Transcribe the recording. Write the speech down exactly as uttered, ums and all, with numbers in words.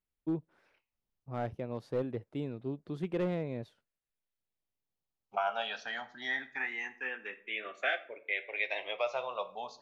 Tú, ah, es que no sé el destino. ¿Tú, tú sí crees en eso? Mano, yo soy un fiel creyente del destino, ¿sabes por qué? Porque también me pasa con los buses.